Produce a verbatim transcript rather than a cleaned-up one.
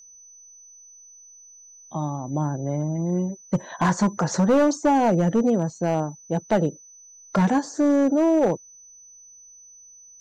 ああ、まあね。で、あ、そっか、それをさ、やるにはさ、やっぱり、ガラスの